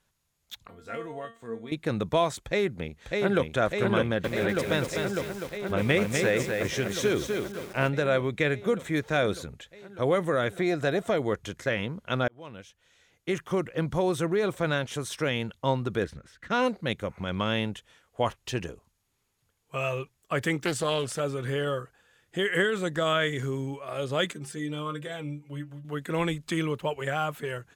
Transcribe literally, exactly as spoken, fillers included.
I was out of work for a week and the boss paid me paid and looked me, after my medical expenses. My mates say I should sue and that I would get a good few thousand. However, I feel that if I were to claim, and I won it, it could impose a real financial strain on the business. Can't make up my mind what to do. Well, I think this all says it here. Here, here's a guy who, as I can see now, and again, we we can only deal with what we have here.